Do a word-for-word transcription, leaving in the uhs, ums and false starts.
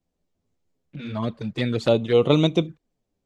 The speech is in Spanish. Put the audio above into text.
No te entiendo. O sea, yo realmente